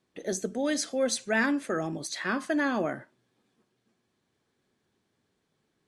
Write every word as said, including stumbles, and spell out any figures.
as the boy's horse ran for almost half an hour.